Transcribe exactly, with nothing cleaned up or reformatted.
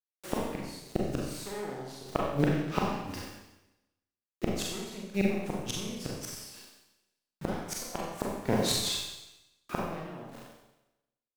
focus on the souls of mankind. It's reaching people for Jesus. That's our focus.